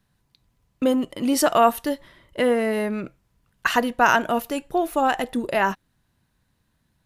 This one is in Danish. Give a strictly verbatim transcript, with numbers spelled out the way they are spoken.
Men lige så ofte øh, har dit barn ofte ikke brug for, at du er